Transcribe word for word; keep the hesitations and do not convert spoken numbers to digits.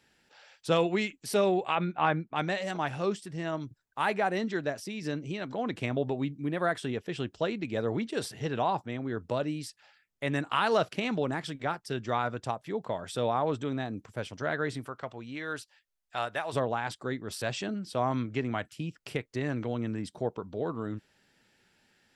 So we, so I'm, I'm, I met him. I hosted him. I got injured that season. He ended up going to Campbell, but we, we never actually officially played together. We just hit it off, man. We were buddies. And then I left Campbell and actually got to drive a Top Fuel car. So I was doing that in professional drag racing for a couple of years. Uh, that was our last Great Recession. So I'm getting my teeth kicked in going into these corporate boardrooms.